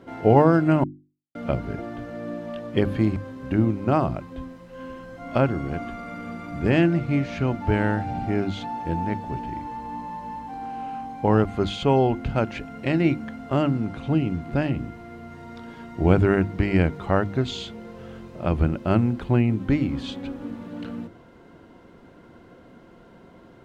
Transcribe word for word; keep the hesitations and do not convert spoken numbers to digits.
or know of it. If he do not utter it, then he shall bear his iniquity. Or if a soul touch any unclean thing, whether it be a carcass of an unclean beast,